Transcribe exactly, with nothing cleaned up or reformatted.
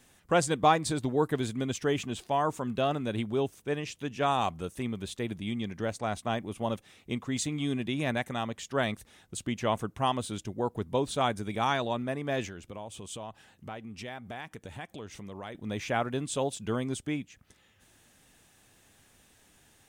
President Biden says the work of his administration is far from done and that he will finish the job. The theme of the State of the Union address last night was one of increasing unity and economic strength. The speech offered promises to work with both sides of the aisle on many measures, but also saw Biden jab back at the hecklers from the right when they shouted insults during the speech.